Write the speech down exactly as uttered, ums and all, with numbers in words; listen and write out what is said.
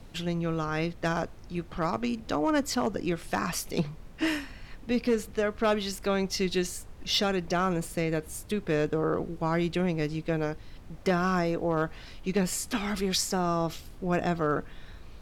in your life that you probably don't want to tell that you're fasting because they're probably just going to just shut it down and say that's stupid, or why are you doing it? You're gonna die, or you're gonna starve yourself, whatever.